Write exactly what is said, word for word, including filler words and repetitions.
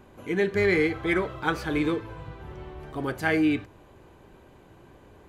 en el PvE, pero han salido, como estáis